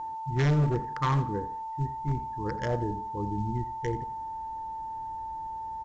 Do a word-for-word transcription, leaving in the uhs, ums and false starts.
During this Congress, two seats were added for the new state.